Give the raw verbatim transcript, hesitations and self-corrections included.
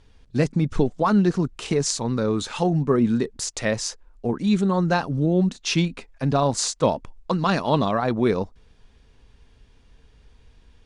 Let me put one little kiss on those Holmbury lips, Tess, or even on that warmed cheek, and I'll stop. On my honour, I will.